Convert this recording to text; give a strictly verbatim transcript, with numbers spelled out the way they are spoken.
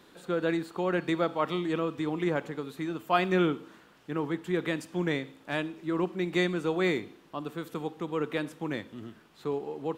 that he scored at D Y Patil, you know, the only hat-trick of the season, the final, you know, victory against Pune, and your opening game is away on the fifth of October against Pune. Mm-hmm. So what